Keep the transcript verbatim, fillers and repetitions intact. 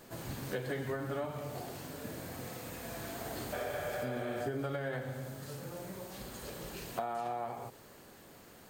Este encuentro, eh, diciéndole a